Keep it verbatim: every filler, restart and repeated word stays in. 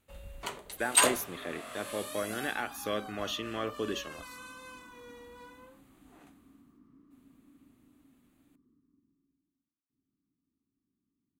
قسط میخرید. در پایان اقساط ماشین مال خود شماست.